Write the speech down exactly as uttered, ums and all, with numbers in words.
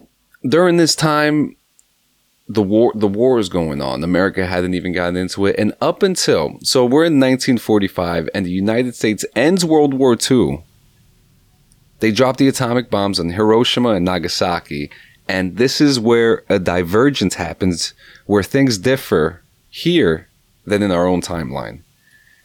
during this time, the war the war is going on. America hadn't even gotten into it. And up until, so we're in nineteen forty-five, and the United States ends World War Two. They drop the atomic bombs on Hiroshima and Nagasaki. And this is where a divergence happens, where things differ here than in our own timeline.